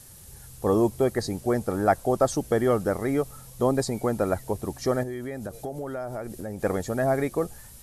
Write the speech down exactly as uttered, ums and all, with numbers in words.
producto de que se encuentra la cota superior del río, donde se encuentran las construcciones de viviendas como las, las intervenciones agrícolas,